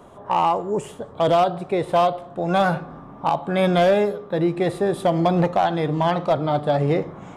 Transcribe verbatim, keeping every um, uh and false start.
उस राज्य के साथ पुनः अपने नए तरीके से संबंध का निर्माण करना चाहिए।